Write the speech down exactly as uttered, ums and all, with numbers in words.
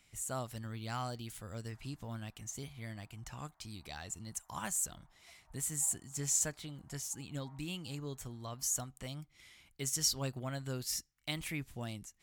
itself and a reality for other people, and I can sit here and I can talk to you guys, and it's awesome. This is just such a, just, you know, being able to love something is just like one of those entry points